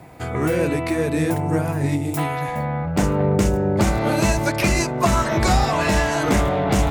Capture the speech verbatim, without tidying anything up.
really get it right.